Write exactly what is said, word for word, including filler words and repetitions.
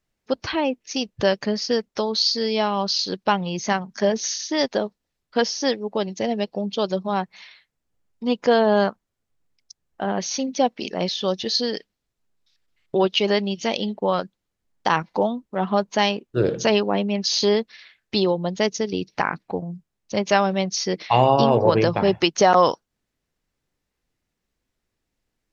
不太记得，可是都是要十磅以上。可是的，可是如果你在那边工作的话，那个呃性价比来说，就是我觉得你在英国打工，然后在对，在外面吃，比我们在这里打工，在在外面吃，英哦，我国的会明白。比较